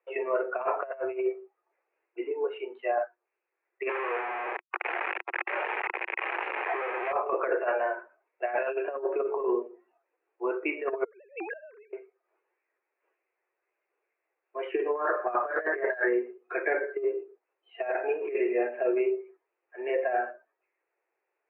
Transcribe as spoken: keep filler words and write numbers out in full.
इंजिनवर काम करावे, मिलिंग मशीनच्या पकडताना नारळाचा उपयोग करून वरती जवळ मशीनवर वापरण्यात येणारे कटरचे शार्पनिंग केलेले असावे, अन्यथा